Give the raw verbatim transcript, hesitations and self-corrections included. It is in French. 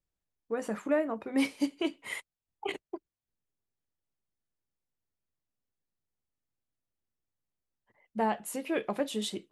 Ouais, ça fout la haine un peu, mais bah, tu sais que, en fait, je sais.